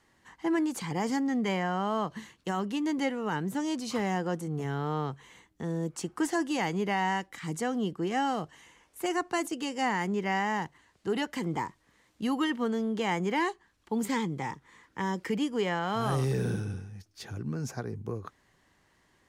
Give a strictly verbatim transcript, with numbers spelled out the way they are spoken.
할머니 잘하셨는데요. 여기 있는 대로 완성해 주셔야 하거든요. 어, 집구석이 아니라 가정이고요. 쇠가 빠지게가 아니라 노력한다. 욕을 보는 게 아니라 봉사한다. 아, 그리고요. 아유, 젊은 사람이 뭐